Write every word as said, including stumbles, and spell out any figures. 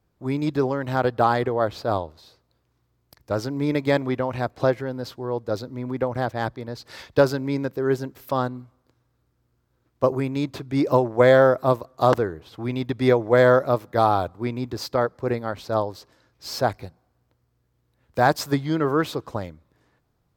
We need to learn how to die to ourselves. Doesn't mean, again, we don't have pleasure in this world. Doesn't mean we don't have happiness. Doesn't mean that there isn't fun. But we need to be aware of others. We need to be aware of God. We need to start putting ourselves second. That's the universal claim.